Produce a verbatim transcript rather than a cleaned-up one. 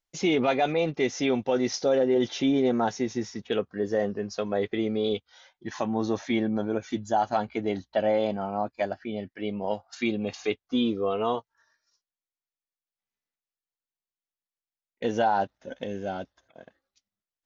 Sì, vagamente sì, un po' di storia del cinema, sì, sì, sì, ce l'ho presente, insomma, i primi, il famoso film velocizzato anche del treno, no? Che alla fine è il primo film effettivo, no? Esatto, esatto.